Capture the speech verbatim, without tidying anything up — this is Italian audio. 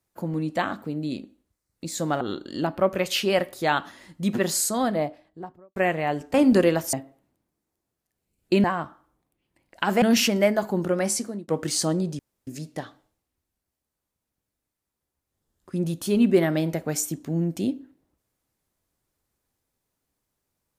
comunità, quindi insomma la, la propria cerchia di persone, la propria realtà, in relazione e non scendendo a compromessi con i propri sogni di vita. Quindi tieni bene a mente questi punti